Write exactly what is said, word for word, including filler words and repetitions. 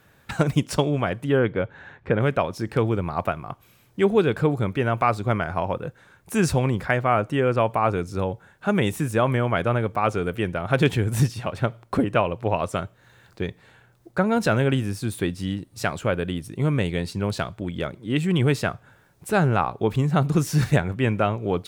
你中午买第二个可能会导致客户的麻烦嘛？又或者客户可能便当八十块买好好的，自从你开发了第二招八折之后，他每次只要没有买到那个八折的便当，他就觉得自己好像亏到了，不划算。对，刚刚讲那个例子是随机想出来的例子，因为每个人心中想的不一样。也许你会想，赞啦，我平常都吃两个便当，我